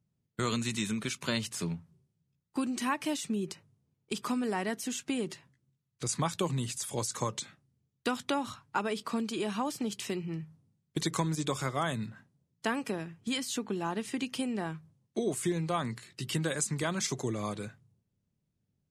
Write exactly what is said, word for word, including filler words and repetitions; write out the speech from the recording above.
Hören Sie diesem Gespräch zu. Guten Tag, Herr Schmid. Ich komme leider zu spät. Das macht doch nichts, Frau Scott. Doch, doch, aber ich konnte Ihr Haus nicht finden. Bitte kommen Sie doch herein. Danke, hier ist Schokolade für die Kinder. Oh, vielen Dank. Die Kinder essen gerne Schokolade.